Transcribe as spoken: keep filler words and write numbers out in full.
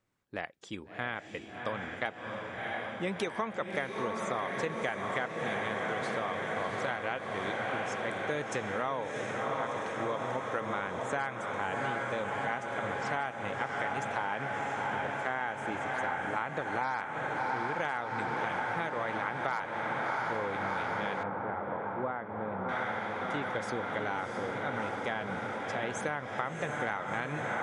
และ คิว ห้า เป็นต้นครับยังเกี่ยวข้องกับการตรวจสอบเช่นกันครับหน่วยงานตรวจสอบของสหรัฐหรือ Inspector General ทักท้วงงบประมาณสร้างสถานีเติมก๊าซธรรมชาติในอัฟกานิสถานมูลค่าสี่สิบสามล้านดอลลาร์หรือราว หนึ่งพันห้าร้อย ล้านบาทโดยหน่วยงานดังกล่าวบอกว่าเงินที่กระทรวงกลาโหมอเมริกันใช้สร้างปั๊มดังกล่าวนั้น